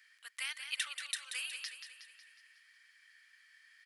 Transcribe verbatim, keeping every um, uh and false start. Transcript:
But then it will be too late.